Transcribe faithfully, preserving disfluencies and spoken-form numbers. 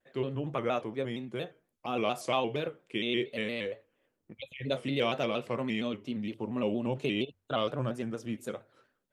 non pagato ovviamente, alla Sauber, che è un'azienda affiliata all'Alfa Romeo, il team di Formula uno, che tra l'altro è un'azienda svizzera.